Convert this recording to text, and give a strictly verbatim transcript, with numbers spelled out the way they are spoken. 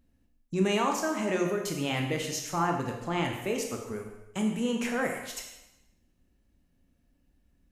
You may also head over to the Ambitious Tribe with a Plan Facebook group and be encouraged.